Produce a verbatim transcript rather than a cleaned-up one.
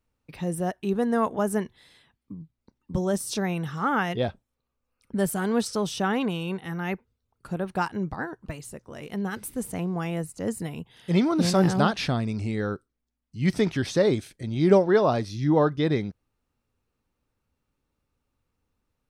because uh, even though it wasn't blistering hot, yeah, the sun was still shining, and I could have gotten burnt basically. And that's the same way as Disney. And even when the sun's know? not shining here, you think you're safe and you don't realize you are getting